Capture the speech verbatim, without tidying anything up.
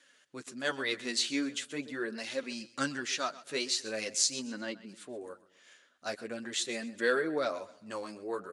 with the memory of his huge figure and the heavy undershot face that I had seen the night before, I could understand very well, knowing Wardrobe.